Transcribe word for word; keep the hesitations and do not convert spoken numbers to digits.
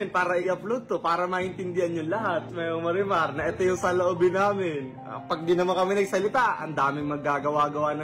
Para i-upload to, para maintindihan nyo lahat, may Marimar, na ito yung saloobin namin. Pag di naman kami nagsalita, ang daming maggagawa-gawa ng